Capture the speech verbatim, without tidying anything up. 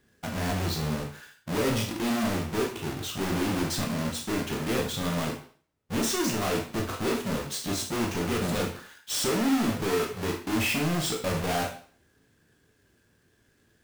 that was uh, wedged in my bookcase where they did something on spiritual gifts. And I'm like, this is like the Cliff Notes to spiritual gifts. Like, so many of the, the issues of that